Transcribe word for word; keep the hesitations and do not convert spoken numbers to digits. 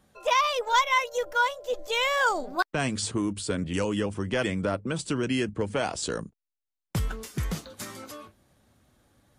Day, what are you going to do? What? Thanks Hoops and Yo-Yo for getting that, Mister Idiot Professor.